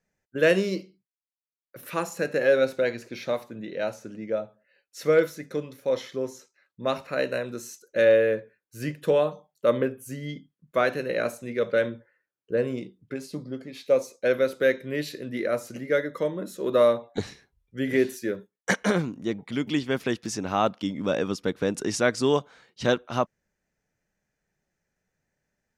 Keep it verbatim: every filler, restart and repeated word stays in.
Lenny fast hätte Elversberg es geschafft in die erste Liga. zwölf Sekunden vor Schluss macht Heidenheim das äh, Siegtor, damit sie weiter in der ersten Liga bleiben. Lenny, bist du glücklich, dass Elversberg nicht in die erste Liga gekommen ist, oder wie geht's dir? Ja, glücklich wäre vielleicht ein bisschen hart gegenüber Elversberg-Fans. Ich sag so, ich habe